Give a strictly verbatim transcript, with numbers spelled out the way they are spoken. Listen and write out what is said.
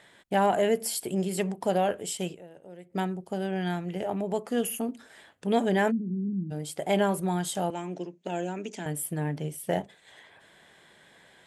Ya evet işte İngilizce bu kadar şey e, öğretmen bu kadar önemli ama bakıyorsun buna önem verilmiyor. İşte en az maaşı alan gruplardan bir tanesi neredeyse.